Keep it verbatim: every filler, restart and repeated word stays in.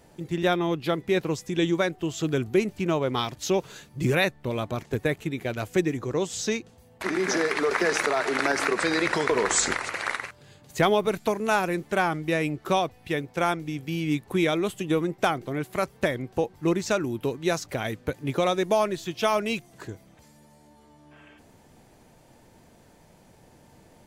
Quintiliano Giampietro stile Juventus del ventinove marzo, diretto alla parte tecnica da Federico Rossi. Dirige l'orchestra il maestro Federico Rossi. Stiamo per tornare entrambi in coppia, entrambi vivi qui allo studio, ma intanto nel frattempo lo risaluto via Skype. Nicola De Bonis, ciao Nick!